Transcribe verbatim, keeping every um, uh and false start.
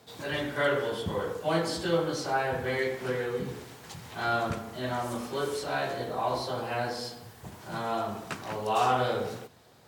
an incredible story. Points to a Messiah very clearly. Um, and on the flip side, it also has um, a lot of